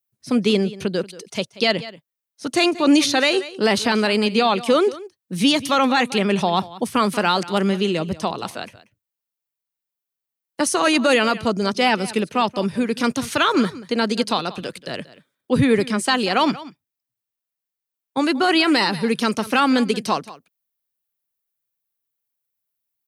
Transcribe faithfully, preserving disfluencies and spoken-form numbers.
som din produkt täcker. Så tänk på att nischa dig, lär känna din idealkund, vet vad de verkligen vill ha och framförallt vad de är villiga att betala för. Jag sa i början av podden att jag även skulle prata om hur du kan ta fram dina digitala produkter och hur du kan sälja dem. Om vi börjar med hur du kan ta fram en digital produkt.